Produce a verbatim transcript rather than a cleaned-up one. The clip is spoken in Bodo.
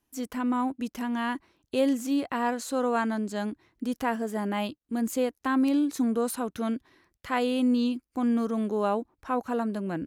जिथामआव बिथाङा एल जी आर सरवाननजों दिथा होजानाय मोनसे तामिल सुंद' सावथुन 'थाये नी कन्नूरंगु'आव फाव खालामदोंमोन।